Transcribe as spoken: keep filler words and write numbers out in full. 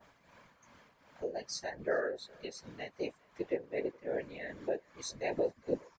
Alexandros is native to the Mediterranean but is able to